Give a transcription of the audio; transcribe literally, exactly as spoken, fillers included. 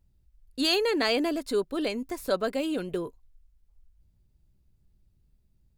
ఏన నయనలచూపు లెంత సొబగైయుండు